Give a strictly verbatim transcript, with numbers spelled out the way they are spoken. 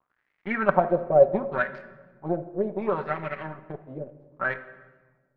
Even if I just buy a duplex, within three deals, I'm going to earn fifty units, right?